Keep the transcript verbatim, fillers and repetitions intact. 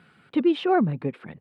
To be sure, my good friend.